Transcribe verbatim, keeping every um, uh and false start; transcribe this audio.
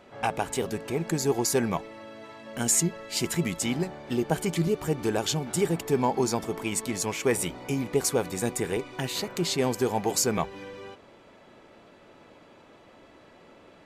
à partir de quelques euros seulement. Ainsi, chez Tributil, les particuliers prêtent de l'argent directement aux entreprises qu'ils ont choisies et ils perçoivent des intérêts à chaque échéance de remboursement.